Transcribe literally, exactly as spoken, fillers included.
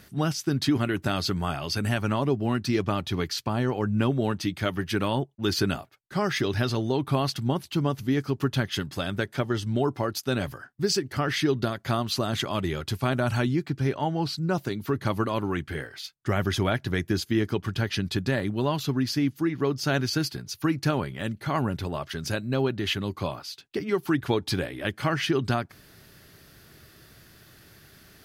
Less than two hundred thousand miles and have an auto warranty about to expire or no warranty coverage at all? Listen up. CarShield has a low-cost month-to-month vehicle protection plan that covers more parts than ever. Visit carshield.com slash audio to find out how you could pay almost nothing for covered auto repairs. Drivers who activate this vehicle protection today will also receive free roadside assistance, free towing, and car rental options at no additional cost. Get your free quote today at carshield dot com.